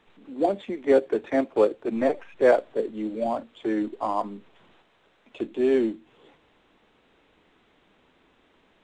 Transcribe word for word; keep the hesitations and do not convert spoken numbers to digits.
once you get the template, the next step that you want to um, to do